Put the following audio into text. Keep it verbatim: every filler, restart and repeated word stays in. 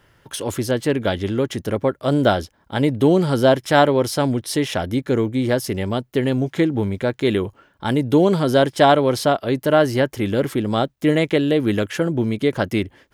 box ऑफिसाचेर गाजिल्लो चित्रपट अंदाज आनी दोन हजार चार वर्सा मुझसे शादी करोगी ह्या सिनेमांत तिणें मुखेल भुमिका केल्यो आनी दोन हजार चार वर्सा ऐतराज ह्या थ्रिलर फिल्मांत तिणें केल्ले विलक्षण भुमिके खातीर